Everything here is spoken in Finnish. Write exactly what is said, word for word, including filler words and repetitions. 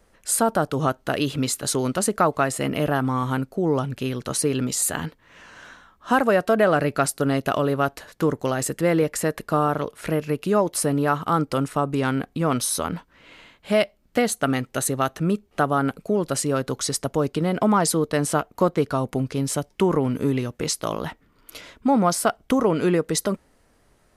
Satatuhatta ihmistä suuntasi kaukaiseen erämaahan kullankiilto silmissään. Harvoja todella rikastuneita olivat turkulaiset veljekset Karl Fredrik Joutsen ja Anton Fabian Jonsson. He testamenttasivat mittavan kultasijoituksista poikineen omaisuutensa kotikaupunkinsa Turun yliopistolle. Muun muassa Turun yliopiston